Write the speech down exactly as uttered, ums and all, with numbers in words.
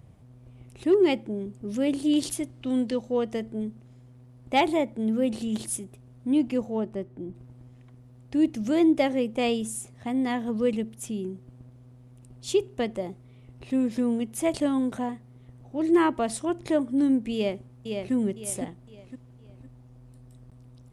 Лүнгэдэн вэлилсэд дундыхуудадэн даладэн вэлилсэд нүгихуудадэн Тут вэндари дайс ханнара вэлэптийн Шитбада лүлүнгэтсалуунга рулнаапа сутлунгнумбия лүнгэтса